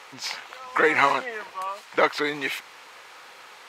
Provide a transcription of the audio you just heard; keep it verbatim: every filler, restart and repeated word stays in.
It's great hunt. Ducks are in your